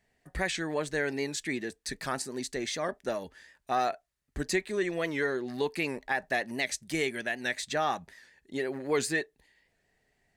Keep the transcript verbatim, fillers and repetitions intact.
pressure was there in the industry to, to constantly stay sharp, though, uh, particularly when you're looking at that next gig or that next job? You know, was it